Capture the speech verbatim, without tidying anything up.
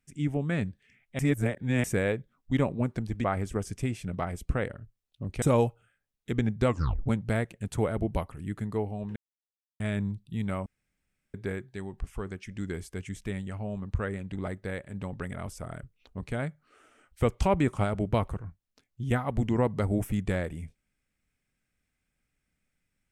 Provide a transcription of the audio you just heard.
evil men. And he said, we don't want them to be by his recitation and by his prayer. Okay. So Ibn Dugr went back and told Abu Bakr, you can go home and, you know, that they would prefer that you do this, that you stay in your home and pray and do like that and don't bring it outside. Okay. فَطَبِقَ أَبُو بَكْرٍ يَعْبُدُ رَبَّهُ فِي دَارِهِ